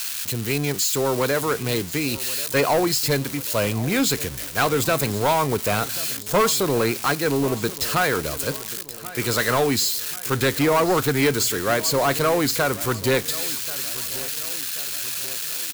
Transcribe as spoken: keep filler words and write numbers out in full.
convenience store, whatever it may be, they always tend to be playing music in there. Now, there's nothing wrong with that. Personally, I get a little bit tired of it because I can always predict, you know, I work in the industry, right? So I can always kind of predict